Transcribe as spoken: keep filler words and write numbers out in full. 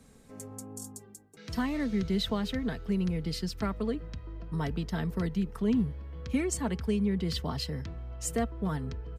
Tired of your dishwasher not cleaning your dishes properly? Might be time for a deep clean. Here's how to clean your dishwasher. Step one.